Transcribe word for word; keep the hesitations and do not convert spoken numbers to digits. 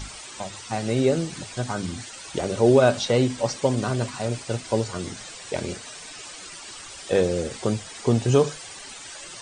روحانيا مختلف عن دي. يعني هو شايف اصلا معنى الحياه مختلف خالص عن دي. يعني آه كنت كنت شفت